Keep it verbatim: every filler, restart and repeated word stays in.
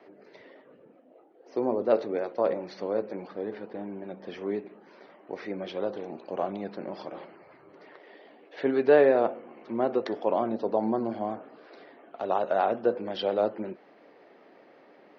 ثم بدأت بإعطاء مستويات مختلفة من التجويد وفي مجالات قرآنية أخرى. في البداية مادة القرآن تضمنها عدة مجالات من